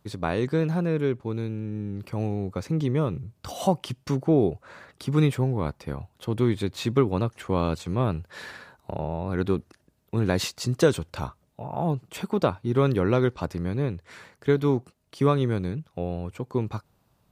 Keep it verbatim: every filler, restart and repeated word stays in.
그래서 맑은 하늘을 보는 경우가 생기면 더 기쁘고 기분이 좋은 것 같아요. 저도 이제 집을 워낙 좋아하지만 어, 그래도 오늘 날씨 진짜 좋다, 어, 최고다 이런 연락을 받으면은 그래도 기왕이면은 어, 조금 밖